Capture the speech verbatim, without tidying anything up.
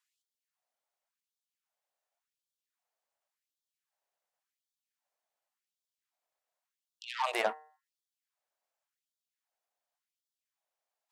Un día.